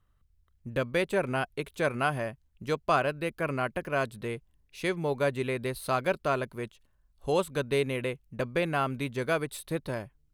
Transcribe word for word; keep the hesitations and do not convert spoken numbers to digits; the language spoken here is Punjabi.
ਡੱਬੇ ਝਰਨਾ ਇੱਕ ਝਰਨਾ ਹੈ ਜੋ ਭਾਰਤ ਦੇ ਕਰਨਾਟਕ ਰਾਜ ਦੇ ਸ਼ਿਵਮੋਗਾ ਜ਼ਿਲ੍ਹੇ ਦੇ ਸਾਗਰ ਤਾਲਕ ਵਿੱਚ ਹੋਸਗੱਦੇ ਨੇੜੇ ਡੱਬੇ ਨਾਮ ਦੀ ਜਗ੍ਹਾ ਵਿੱਚ ਸਥਿਤ ਹੈ।